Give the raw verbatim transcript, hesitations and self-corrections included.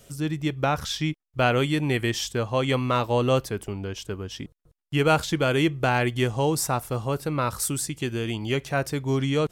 بذارید یه بخشی برای نوشته ها یا مقالاتتون داشته باشید، یه بخشی برای برگه ها و صفحات مخصوصی که دارین یا کاتگوریات